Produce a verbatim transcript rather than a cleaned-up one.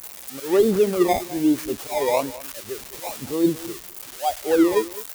And the reason we like to use the colon is it's quite greasy, quite oily.